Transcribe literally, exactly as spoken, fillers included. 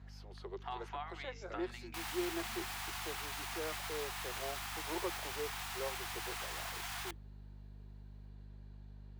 On se retrouve la semaine prochaine. Merci Didier, merci chers auditeurs et espérons vous retrouver lors de ce beau voyage.